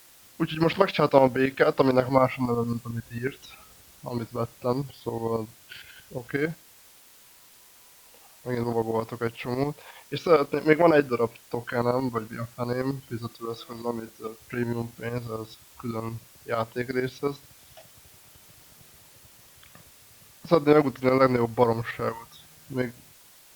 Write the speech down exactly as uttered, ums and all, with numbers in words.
Úgyhogy most megcsináltam a békát, aminek más a neve, mint amit írt. Amit vettem, szóval oké. Okay. Megint lovagolhatok egy csomót. És szeretném, még van egy darab tokenem, vagy mi a feném, fizetőeszköz, amit a premium pénz, az külön játékrészhez. Szeretném megmutatni a legnagyobb baromságot. Még